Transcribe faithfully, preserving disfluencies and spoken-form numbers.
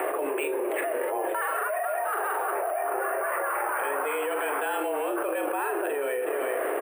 conmigo.